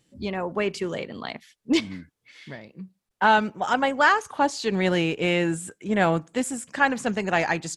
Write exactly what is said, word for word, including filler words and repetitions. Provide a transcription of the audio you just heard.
you know, way too late in life. Mm-hmm. Right. Um, my last question really is, you know, this is kind of something that I, I just